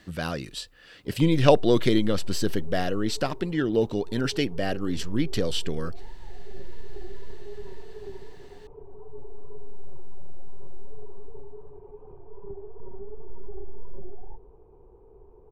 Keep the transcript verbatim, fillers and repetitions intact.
values. If you need help locating a specific battery, stop into your local Interstate Batteries retail store.